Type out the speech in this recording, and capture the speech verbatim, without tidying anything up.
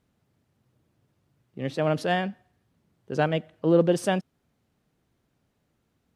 You understand what I'm saying? Does that make a little bit of sense?